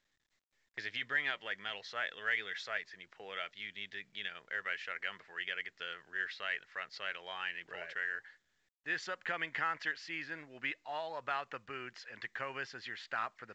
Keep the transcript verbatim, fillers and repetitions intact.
Because if you bring up like metal sight, regular sights, and you pull it up, you need to, you know, everybody's shot a gun before. You got to get the rear sight, the front sight aligned, and you pull right. the trigger. This upcoming concert season will be all about the boots, and Tecovas is your stop for the